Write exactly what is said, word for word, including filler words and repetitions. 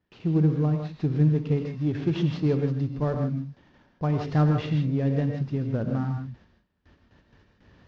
He would have liked to vindicate the efficiency of his department by establishing the identity of that man.